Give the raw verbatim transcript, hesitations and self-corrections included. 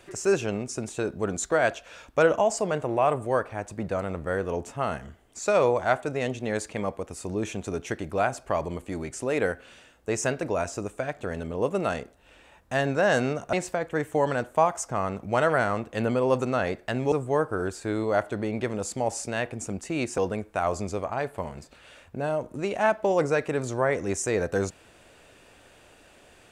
decision since it wouldn't scratch, but it also meant a lot of work had to be done in a very little time. So, after the engineers came up with a solution to the tricky glass problem a few weeks later, they sent the glass to the factory in the middle of the night. And then, a factory foreman at Foxconn went around in the middle of the night and moved workers who, after being given a small snack and some tea, building thousands of iPhones. Now, the Apple executives rightly say that there's